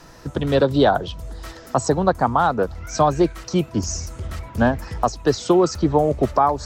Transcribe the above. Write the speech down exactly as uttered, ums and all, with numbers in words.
primeira viagem. A segunda camada são as equipes, né? As pessoas que vão ocupar os